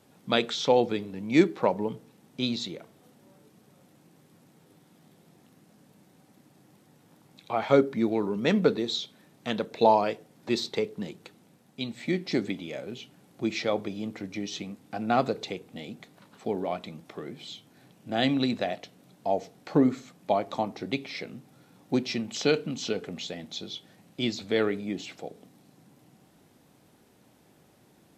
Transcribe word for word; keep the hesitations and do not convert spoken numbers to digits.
makes solving the new problem easier. I hope you will remember this and apply this technique. In future videos, we shall be introducing another technique for writing proofs, namely that of proof by contradiction, which in certain circumstances is very useful.